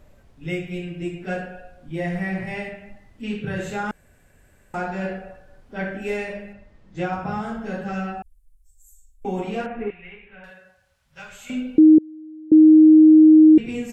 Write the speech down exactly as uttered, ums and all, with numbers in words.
लेकिन दिक्कत यह है कि प्रशांत सागर तटीय जापान तथा कोरिया से लेकर दक्षिण